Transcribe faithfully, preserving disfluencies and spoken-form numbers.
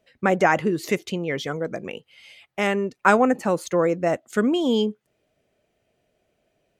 my dad, who's fifteen years younger than me. And I want to tell a story that for me,